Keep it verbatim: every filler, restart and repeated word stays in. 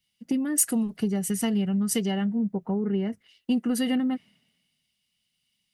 Últimas como que ya se salieron, no sé, ya eran como un poco aburridas. Incluso yo no me